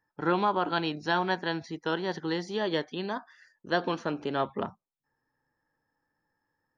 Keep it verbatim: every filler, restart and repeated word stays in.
Roma va organitzar una transitòria església llatina de Constantinoble.